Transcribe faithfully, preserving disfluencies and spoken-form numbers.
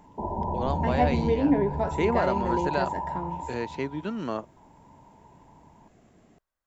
Ulan I bayağı have been iyi reading ya. a report Şey var regarding ama the mesela latest accounts. e, şey duydun mu?